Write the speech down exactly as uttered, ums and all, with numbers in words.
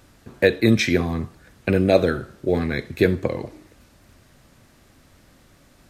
at Incheon and another one at Gimpo.